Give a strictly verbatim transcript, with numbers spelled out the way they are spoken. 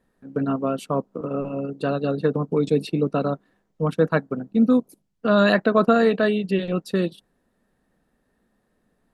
থাকবে না, বা সব আহ, যারা যাদের সাথে তোমার পরিচয় ছিল তারা তোমার সাথে থাকবে না। কিন্তু আহ, একটা কথা এটাই যে হচ্ছে